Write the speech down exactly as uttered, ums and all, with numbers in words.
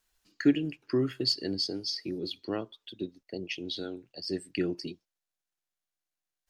Couldn't prove his innocence, he was brought to the detention zone as if guilty.